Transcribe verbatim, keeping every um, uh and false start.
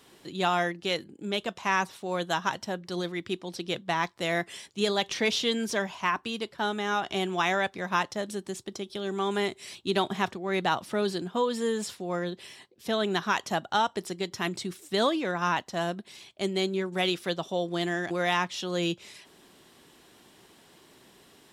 yard, get make a path for the hot tub delivery people to get back there. The electricians are happy to come out and wire up your hot tubs at this particular moment. You don't have to worry about frozen hoses for filling the hot tub up. It's a good time to fill your hot tub, and then you're ready for the whole winter. We're actually